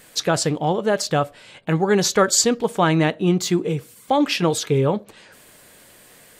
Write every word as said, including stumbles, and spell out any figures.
discussing all of that stuff, and we're going to start simplifying that into a functional scale